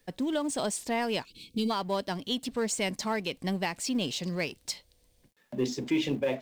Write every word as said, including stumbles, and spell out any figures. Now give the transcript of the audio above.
Patulong sa Australia, lumaabot ang eighty percent target ng vaccination rate. There's sufficient vaccine